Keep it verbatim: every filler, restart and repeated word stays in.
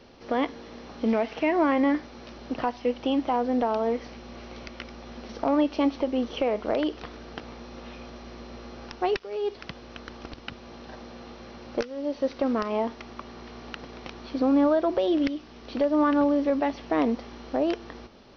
plant in North Carolina. It costs fifteen thousand dollars. It's its only chance to be cured, right? Right, Breed? This is his sister Maya. She's only a little baby. She doesn't want to lose her best friend, right?